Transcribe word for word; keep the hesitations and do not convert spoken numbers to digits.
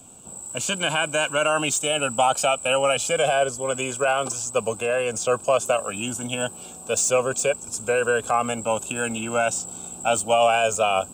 I shouldn't have had that Red Army Standard box out there. What I should have had is one of these rounds. This is the Bulgarian surplus that we're using here, the silver tip. It's very, very common both here in the U S as well as uh,